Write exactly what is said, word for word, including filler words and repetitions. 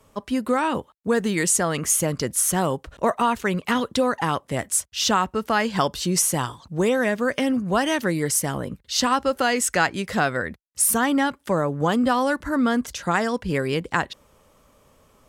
help you grow. Whether you're selling scented soap or offering outdoor outfits, Shopify helps you sell. Wherever and whatever you're selling, Shopify's got you covered. Sign up for a one dollar per month trial period at